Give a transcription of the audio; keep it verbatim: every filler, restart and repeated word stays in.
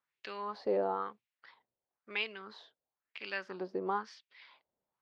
todo se da menos que las de los demás.